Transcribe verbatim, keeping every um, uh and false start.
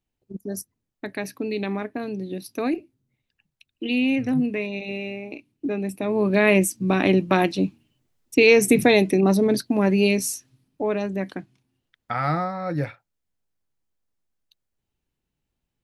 Entonces, acá es Cundinamarca donde yo estoy y Ujú. donde, donde está Boga es Va- el Valle. Sí, es diferente, es más o menos como a diez horas de acá. Ah, ya.